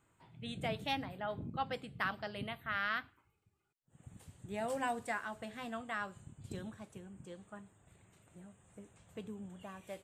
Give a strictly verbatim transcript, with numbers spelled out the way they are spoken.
ดีใจแค่ไหนเราก็ไปติดตามกันเลยนะคะเดี๋ยวเราจะเอาไปให้น้องดาวเจิมค่ะเจิมเจิมก่อนเดี๋ยวไปไปดูหมูดาวจะ